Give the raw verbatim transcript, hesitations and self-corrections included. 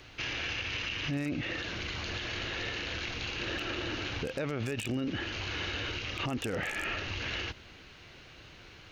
The ever vigilant hunter.